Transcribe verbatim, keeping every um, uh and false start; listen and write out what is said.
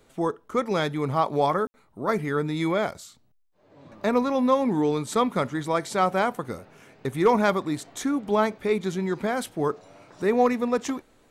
Transport could land you in hot water right here in the U S. And a little known rule in some countries like South Africa: if you don't have at least two blank pages in your passport, they won't even let you